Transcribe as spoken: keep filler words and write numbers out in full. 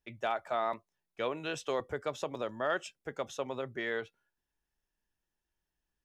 dot com. Go into the store, pick up some of their merch, pick up some of their beers.